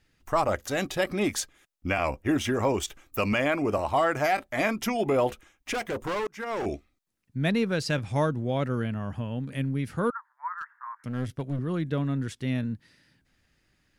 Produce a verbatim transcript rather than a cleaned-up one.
products, and techniques. Now, here's your host, the man with a hard hat and tool belt, Check-A-Pro Joe. Many of us have hard water in our home, and we've heard of water softeners, but we really don't understand